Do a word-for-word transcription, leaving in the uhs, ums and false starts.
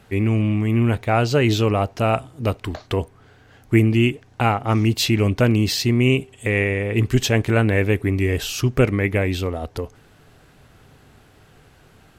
in, un, in una casa isolata da tutto, quindi ha amici lontanissimi e in più c'è anche la neve, quindi è super mega isolato.